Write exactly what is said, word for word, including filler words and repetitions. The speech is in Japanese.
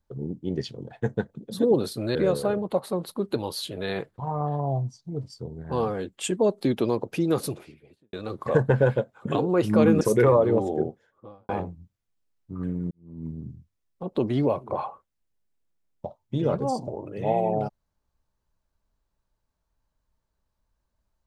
いいんでしょうね。そうですね。野菜もたくさん作ってますしね。ああ、そうですよね。はい。千葉っていうとなんかピーナッツのイメージで、なんか、あんまり惹かれないですけど。それはありますけど。はい。うん。あと、ビワか。あ、ビワですか。ビワもね。